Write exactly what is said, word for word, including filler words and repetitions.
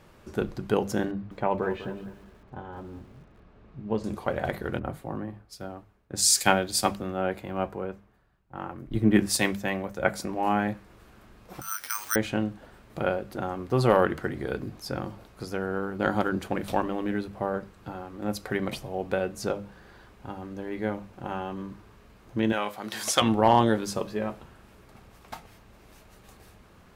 the, the built-in calibration um, wasn't quite accurate enough for me. So this is kind of just something that I came up with. Um, you can do the same thing with the X and Y uh, calibration, but um, those are already pretty good. So because they're they're one hundred twenty-four millimeters apart, um, and that's pretty much the whole bed. So um, there you go. Um, let me know if I'm doing something wrong or if this helps you out.